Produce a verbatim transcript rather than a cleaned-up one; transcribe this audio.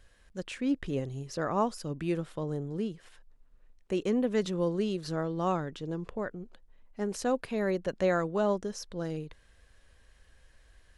The tree peonies are also beautiful in leaf. The individual leaves are large and important, and so carried that they are well displayed.